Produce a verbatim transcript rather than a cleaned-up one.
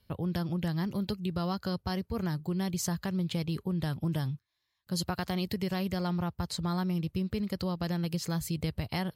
perundang-undangan untuk dibawa ke paripurna guna disahkan menjadi undang-undang. Kesepakatan itu diraih dalam rapat semalam yang dipimpin Ketua Badan Legislasi D P R